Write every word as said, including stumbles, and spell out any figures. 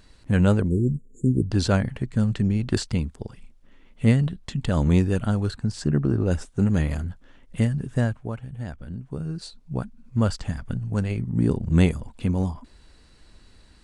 In another mood, he would desire to come to me disdainfully, and to tell me that I was considerably less than a man, and that what had happened was what must happen when a real male came along.